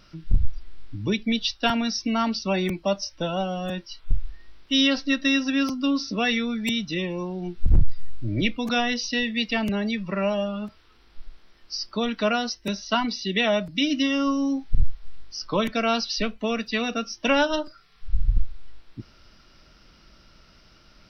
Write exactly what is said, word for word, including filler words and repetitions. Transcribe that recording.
Быть мечтам и снам своим подстать. Если ты звезду свою видел, не пугайся, ведь она не враг. Сколько раз ты сам себя обидел, сколько раз все портил этот страх.